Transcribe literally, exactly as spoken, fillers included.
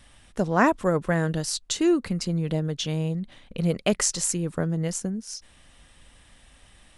The lap robe round us, too, continued Emma Jane, in an ecstasy of reminiscence.